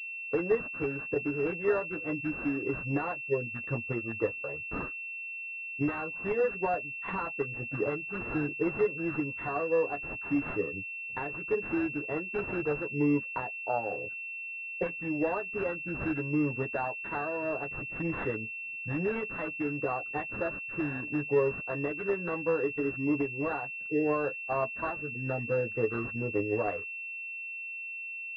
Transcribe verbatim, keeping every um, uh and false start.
In this case, the behavior of the N P C is not going to be completely different. Now, here's what happens if the N P C isn't using parallel execution. As you can see, the N P C doesn't move at all. If you want the N P C to move without parallel execution, you need to type in .xsp equals a negative number if it is moving left, or a positive number if it is moving right.